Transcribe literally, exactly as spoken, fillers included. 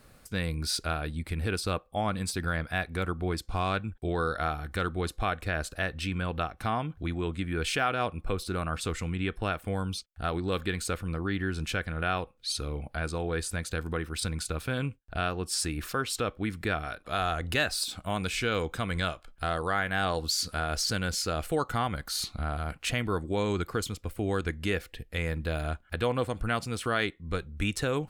things, uh, you can hit us up on Instagram at gutterboyspod or uh, gutterboyspodcast at gmail dot com. We will give you a shout out and post it on our social media platforms. Uh, we love getting stuff from the readers and checking it out. So as always, thanks to everybody for sending stuff in. Uh, let's see. First up, we've got uh, guests on the show coming up. Uh, Ryan Alves uh, sent us uh, four comics. Uh, Chamber of Woe, The Christmas Before, The Gift, and uh, I don't know if I'm pronouncing this right, but Bito.